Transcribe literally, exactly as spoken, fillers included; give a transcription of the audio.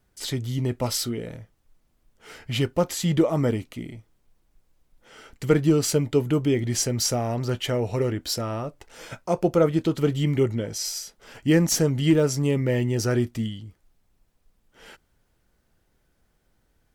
Středí nepasuje. Že patří do Ameriky. Tvrdil jsem to v době, kdy jsem sám začal horory psát a popravdě to tvrdím dodnes. Jen jsem výrazně méně zarytý.